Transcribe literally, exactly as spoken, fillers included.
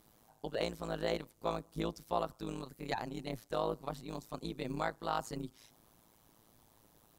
op de een of andere reden kwam ik heel toevallig toen, omdat ik ja, aan iedereen vertelde, was er iemand van eBay Marktplaats en die